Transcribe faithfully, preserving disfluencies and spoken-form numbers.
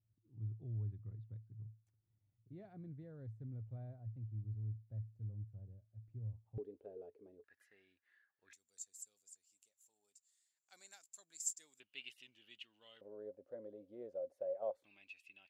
was always a great spectacle. Yeah, I mean, Vieira, a similar player. I think he was always best alongside a, a pure holding player like Emmanuel Petit or Gilberto Silva, so he'd get forward. I mean, that's probably still the biggest individual rivalry of the Premier League years, I'd say. Arsenal, Manchester United,